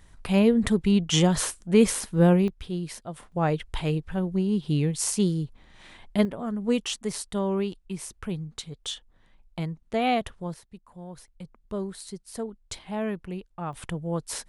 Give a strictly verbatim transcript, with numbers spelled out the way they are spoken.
came to be just this very piece of white paper we here see, and on which the story is printed. And that was because it boasted so terribly afterwards